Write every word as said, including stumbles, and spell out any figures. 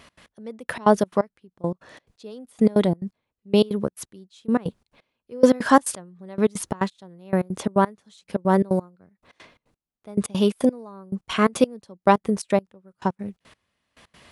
Amid the crowds of workpeople, Jane Snowdon made what speed she might. It was her custom, whenever dispatched on an errand, to run till she could run no longer, then to hasten along, panting until breath and strength were recovered.